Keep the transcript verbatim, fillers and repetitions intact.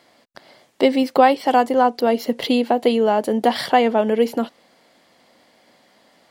Fe fydd gwaith ar adeiladwaith y prif adeilad yn dechrau o fewn yr wythnosau.